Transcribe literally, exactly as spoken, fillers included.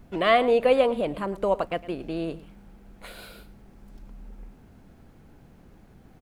หน้านี้ก็ยังเห็นทำตัวปกติดี